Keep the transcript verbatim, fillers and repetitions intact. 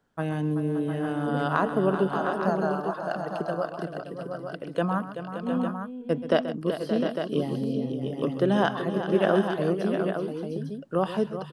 فيعني عارفة برضه اتعرّفت على واحدة قبل كده وقت ال الجامعة، كانت بُصّي يعني قُلت لها حاجة كبيرة أوي في حياتي راحت